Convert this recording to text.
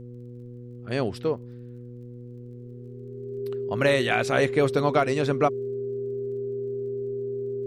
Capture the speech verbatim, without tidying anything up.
A mí me gustó. Hombre, ya sabéis que os tengo cariños en plan...